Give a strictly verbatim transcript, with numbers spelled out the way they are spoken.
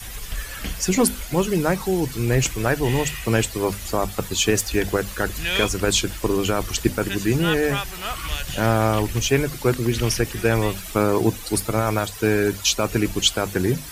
Всъщност, може би най-хубавото нещо, най-вълнуващото нещо в това пътешествие, което, както ти каза, вече продължава почти пет години, е а, отношението, което виждам всеки ден в, от, от страна на нашите читатели и почитатели.